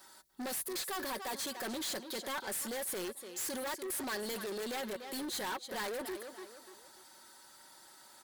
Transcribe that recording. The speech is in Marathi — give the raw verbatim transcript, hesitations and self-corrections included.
मस्तिष्काघाताची कमी शक्यता असल्याचे सुरुवातीस मानले गेलेल्या व्यक्तींच्या प्रायोगिक